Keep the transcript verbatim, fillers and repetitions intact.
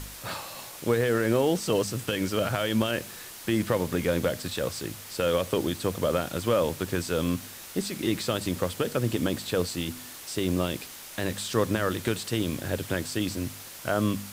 we're hearing all sorts of things about how he might be probably going back to Chelsea. So I thought we'd talk about that as well, because um, it's an exciting prospect. I think it makes Chelsea seem like an extraordinarily good team ahead of next season. Um,